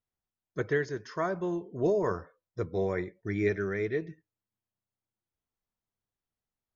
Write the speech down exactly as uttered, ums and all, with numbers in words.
But there's a tribal war, the boy reiterated.